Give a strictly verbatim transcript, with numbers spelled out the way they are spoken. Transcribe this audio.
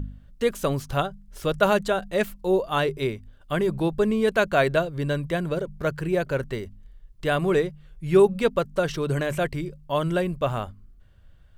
प्रत्येक संस्था स्वतःच्या एफओआयए आणि गोपनीयता कायदा विनंत्यांवर प्रक्रिया करते, त्यामुळे योग्य पत्ता शोधण्यासाठी ऑनलाइन पहा.